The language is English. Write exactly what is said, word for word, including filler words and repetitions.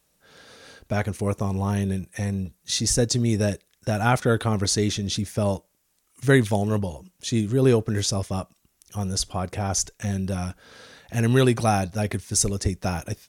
back and forth online. And, and she said to me that, that after our conversation, she felt very vulnerable. She really opened herself up on this podcast. And, uh, and I'm really glad that I could facilitate that. I,